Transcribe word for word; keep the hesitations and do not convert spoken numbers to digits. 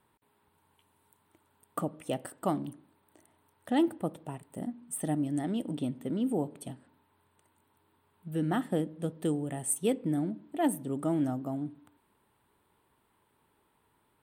Kop jak koń. Klęk podparty, z ramionami ugiętymi w łokciach. Wymachy do tyłu raz jedną, raz drugą nogą.